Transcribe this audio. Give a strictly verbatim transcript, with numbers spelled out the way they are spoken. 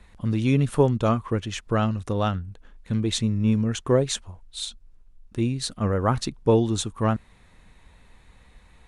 On the uniform dark reddish brown of the land can be seen numerous grey spots. These are erratic boulders of granite.